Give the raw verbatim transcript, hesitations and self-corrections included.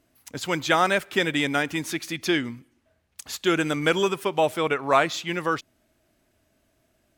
It's when John F. Kennedy in nineteen sixty-two stood in the middle of the football field at Rice University